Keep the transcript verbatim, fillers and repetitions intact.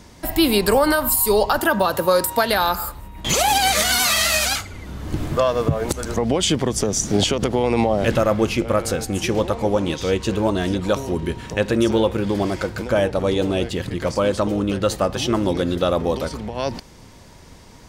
эф пи ви-дронов все отрабатывают в полях. Да, да, да. Рабочий процесс, ничего такого немає. Это рабочий процесс, ничего такого нету. Эти дроны, они для хобби. Это не было придумано как какая-то военная техника, поэтому у них достаточно много недоработок.